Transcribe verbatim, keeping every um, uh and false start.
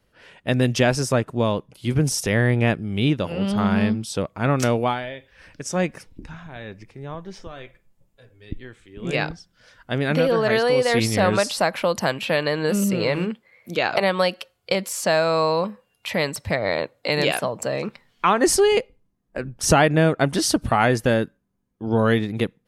And then Jess is like, well, you've been staring at me the whole mm. time, so I don't know why. It's like, God, can y'all just like admit your feelings? Yeah. I mean, I know they literally high school there's seniors. So much sexual tension in this mm-hmm. scene. Yeah. And I'm like, it's so transparent and yeah. insulting. Honestly, side note, I'm just surprised that Rory didn't get